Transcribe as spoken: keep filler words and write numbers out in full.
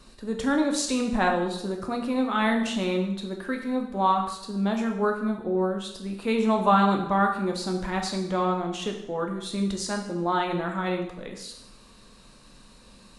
To the turning of steam paddles, to the clinking of iron chain, to the creaking of blocks, to the measured working of oars, to the occasional violent barking of some passing dog on shipboard who seemed to scent them lying in their hiding place.